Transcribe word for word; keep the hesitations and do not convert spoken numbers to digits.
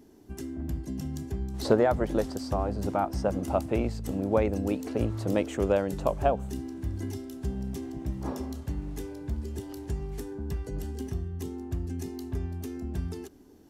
So the average litter size is about seven puppies, and we weigh them weekly to make sure they're in top health.